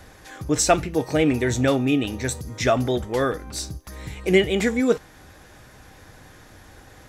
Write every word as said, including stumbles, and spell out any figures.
with some people claiming there's no meaning, just jumbled words. In an interview with